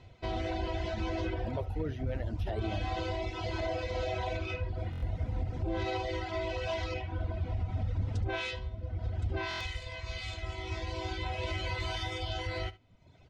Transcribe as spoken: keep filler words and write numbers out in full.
I'm gonna close you in and tell you.